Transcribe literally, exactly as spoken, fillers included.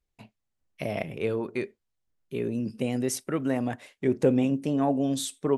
É, eu eu eu entendo esse problema. Eu também tenho alguns